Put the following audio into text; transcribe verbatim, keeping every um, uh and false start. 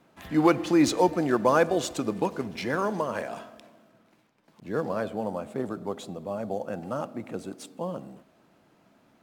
You would please open your Bibles to the book of Jeremiah. Jeremiah is one of my favorite books in the Bible, and not because it's fun.